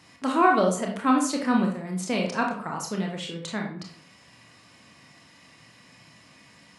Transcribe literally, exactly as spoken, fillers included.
The Harvilles had promised to come with her and stay at Uppercross whenever she returned.